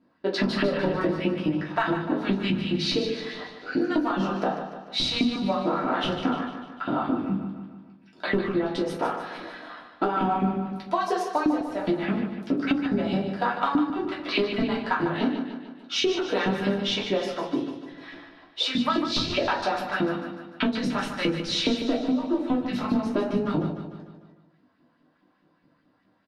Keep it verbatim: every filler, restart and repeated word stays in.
But overthinking, da, overthinking și nu va ajuta și nu va ajuta um, lucrul acesta. Um, pot să spun de asemenea, ca femeie, că am multe prietene care și lucrează și cresc copii. Și văd și această, acest aspect și este un lucru foarte frumos, dar din nou.